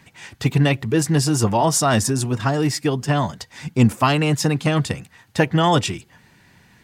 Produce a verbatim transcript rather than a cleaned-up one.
to connect businesses of all sizes with highly skilled talent in finance and accounting, technology,